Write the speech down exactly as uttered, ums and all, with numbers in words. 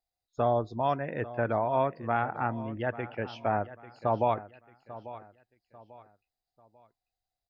سازمان اطلاعات و امنیت کشور ساواک